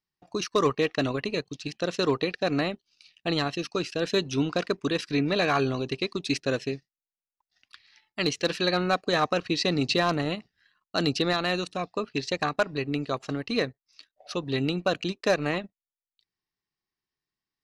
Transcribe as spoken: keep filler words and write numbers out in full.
आपको इसको रोटेट करना होगा, ठीक है, कुछ इस तरफ से रोटेट करना है एंड यहाँ से इसको इस तरफ से जूम करके पूरे स्क्रीन में लगा लेना होगा, देखिए कुछ इस तरफ से। एंड इस तरफ से लगाने में आपको यहाँ पर फिर से नीचे आना है और नीचे में आना है दोस्तों आपको फिर से कहाँ पर ब्लेंडिंग के ऑप्शन में, ठीक है। सो ब्लेंडिंग पर क्लिक करना है